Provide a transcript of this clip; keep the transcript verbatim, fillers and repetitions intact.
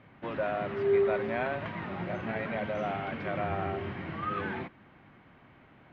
dan sekitarnya, karena ini adalah acara